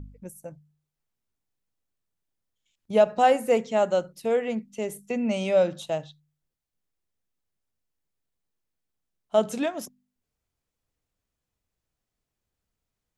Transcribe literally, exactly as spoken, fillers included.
Mısın? Yapay zekada Turing testi neyi ölçer? Hatırlıyor musun?